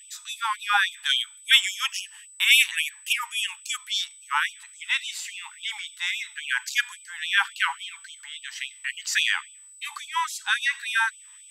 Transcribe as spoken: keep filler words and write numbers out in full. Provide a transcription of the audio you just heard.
écrivain grec de Yuj, et les Carbion Copy Right, une édition limitée de la très populaire Carbion Copy de chez Elixir. Et on commence avec la